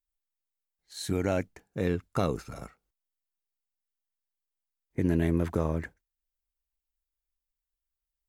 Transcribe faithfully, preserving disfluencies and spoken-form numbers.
Surat al-Kawthar. In the name of God,